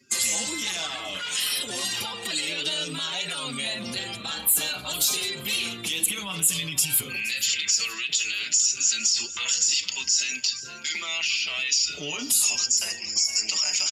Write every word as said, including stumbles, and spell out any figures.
Oh ja. Und populäre Meinungen mit Matze und Stevie. Jetzt gehen wir mal ein bisschen in die Tiefe. Netflix Originals sind zu achtzig Prozent immer scheiße. Und? Hochzeiten sind doch einfach